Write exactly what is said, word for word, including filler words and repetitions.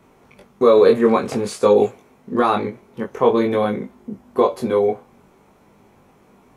well, if you're wanting to install RAM, you're probably knowing, got to know